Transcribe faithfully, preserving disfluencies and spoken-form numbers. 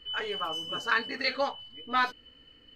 आइए बाबू बस आंटी देखो